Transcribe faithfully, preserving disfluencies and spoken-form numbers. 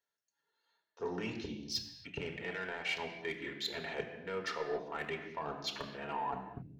The Leakeys became international figures and had no trouble finding funds from then on.